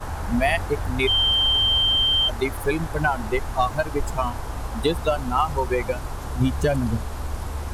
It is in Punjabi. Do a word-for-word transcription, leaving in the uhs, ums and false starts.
ਮੈਂ ਇੱਕ ਨਿਰਮਾਤਾ ਦੀ ਫਿਲਮ ਬਣਾਉਣ ਦੇ ਆਖਰ ਵਿੱਚ ਹਾਂ, ਜਿਸ ਦਾ ਨਾਂ ਹੋਵੇਗਾ ਨੀਚਾ ਨਗਰ।